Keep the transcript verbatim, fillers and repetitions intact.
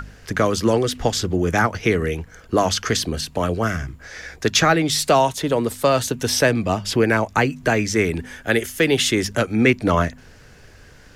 to go as long as possible without hearing Last Christmas by Wham. The challenge started on the first of December, so we're now eight days in, and it finishes at midnight